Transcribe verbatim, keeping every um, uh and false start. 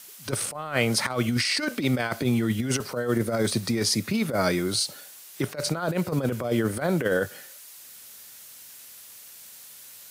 defines how you should be mapping your user priority values to D S C P values, if that's not implemented by your vendor,